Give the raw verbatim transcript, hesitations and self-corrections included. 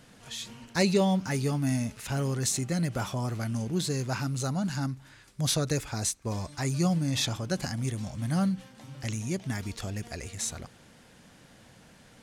ایام ایام فرارسیدن بهار و نوروزه و همزمان هم مصادف هست با ایام شهادت امیر مؤمنان علی بن ابی طالب علیه السلام.